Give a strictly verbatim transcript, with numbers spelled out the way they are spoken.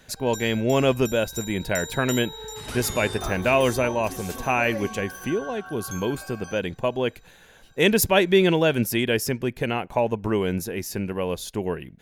Basketball game, one of the best of the entire tournament, despite the ten dollars I lost on the Tide, which I feel like was most of the betting public. And despite being an eleven seed, I simply cannot call the Bruins a Cinderella story.